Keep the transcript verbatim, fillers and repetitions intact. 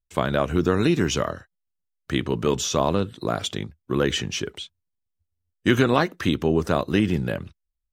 Find out who their leaders are. People build solid, lasting relationships. You can like people without leading them.